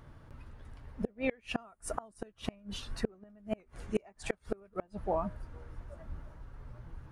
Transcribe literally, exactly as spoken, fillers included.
The rear shocks also changed to eliminate the extra fluid reservoir.